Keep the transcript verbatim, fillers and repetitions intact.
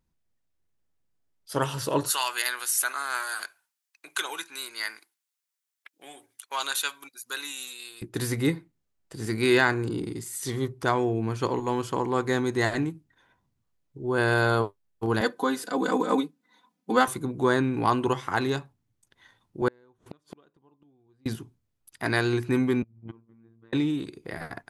صراحة سؤال صعب يعني، بس انا ممكن اقول اتنين يعني. قول. وانا شايف بالنسبة لي تريزيجيه. تريزيجيه يعني السي في بتاعه ما شاء الله ما شاء الله جامد يعني. و... ولعيب كويس قوي قوي قوي، وبيعرف يجيب جوان وعنده روح عالية. وفي نفس الوقت برضه زيزو. انا الاتنين بن- بالنسبة لي